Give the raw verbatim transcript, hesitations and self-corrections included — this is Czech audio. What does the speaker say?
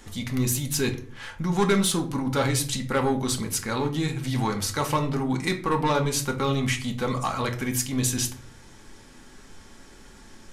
k měsíci. Důvodem jsou průtahy s přípravou kosmické lodi, vývojem skafandrů i problémy s tepelným štítem a elektrickými systémy.